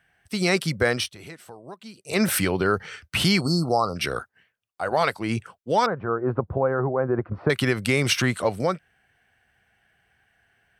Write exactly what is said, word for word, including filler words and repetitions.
the Yankee bench to hit for rookie infielder Pee Wee Waninger. Ironically, Waninger is the player who ended a consecutive game streak of one